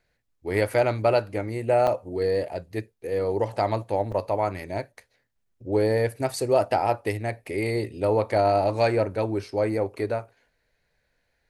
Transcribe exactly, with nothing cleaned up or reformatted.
وهي فعلا بلد جميلة، وأديت آه، ورحت عملت عمرة طبعا هناك. وفي نفس الوقت قعدت هناك ايه اللي هو كغير جو شوية وكده.